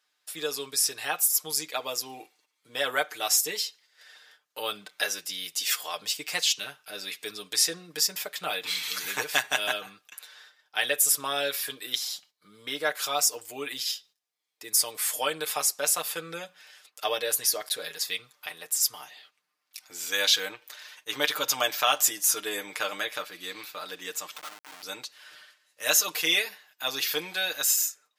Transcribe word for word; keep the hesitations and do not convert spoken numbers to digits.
wieder so ein bisschen Herzensmusik, aber so mehr Rap-lastig. Und also die, die Frau hat mich gecatcht, ne? Also ich bin so ein bisschen, ein bisschen verknallt in, in Lilith. ähm, ein letztes Mal finde ich mega krass, obwohl ich den Song Freunde fast besser finde, aber der ist nicht so aktuell, deswegen ein letztes Mal. Sehr schön. Ich möchte kurz noch mein Fazit zu dem Karamellkaffee geben, für alle, die jetzt noch dran sind. Er ist okay, also ich finde, es